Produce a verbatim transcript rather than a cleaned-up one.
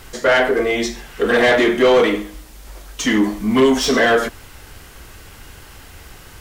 back of the knees, they're going to have the ability to move some air through.